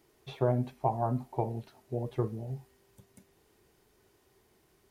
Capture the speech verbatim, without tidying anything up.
Restaurant farm called Waterwall.